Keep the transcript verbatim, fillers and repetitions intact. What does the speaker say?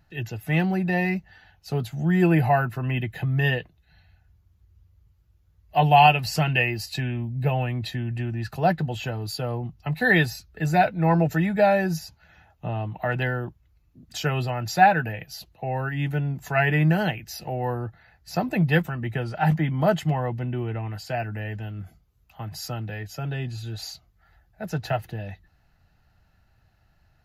it's a family day, so it's really hard for me to commit a lot of Sundays to going to do these collectible shows. So I'm curious, is that normal for you guys? Um, are there shows on Saturdays or even Friday nights or something different? Because I'd be much more open to it on a Saturday than on Sunday. Sunday is just, that's a tough day.